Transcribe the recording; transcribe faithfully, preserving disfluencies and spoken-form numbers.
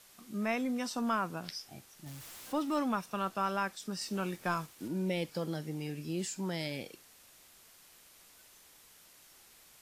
μέλη μιας ομάδας. Έτσι, ναι. Πώς μπορούμε αυτό να το αλλάξουμε συνολικά? Με το να δημιουργήσουμε